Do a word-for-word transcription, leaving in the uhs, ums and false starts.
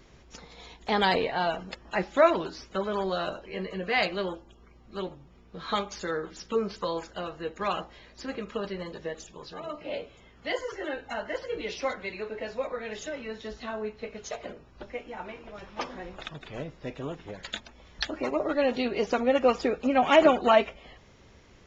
And I uh, I froze the little uh, in in a bag little little hunks or spoonfuls of the broth so we can put it into vegetables. Or okay, this is gonna uh, this is gonna be a short video because what we're gonna show you is just how we pick a chicken. Okay, yeah, maybe you want to come ready. Okay, take a look here. Okay, what we're gonna do is I'm gonna go through. You know, I don't like